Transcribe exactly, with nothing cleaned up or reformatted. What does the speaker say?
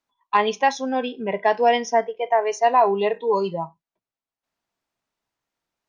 Aniztasun hori merkatuaren zatiketa bezala ulertu ohi da.